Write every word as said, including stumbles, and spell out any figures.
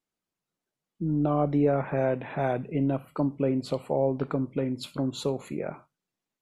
Nadia had had enough complaints of all the complaints from Sofia.